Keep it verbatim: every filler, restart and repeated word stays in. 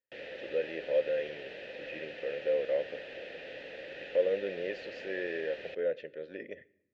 Tudo ali roda em gira em torno da Europa. E falando nisso, você acompanhou a Champions League?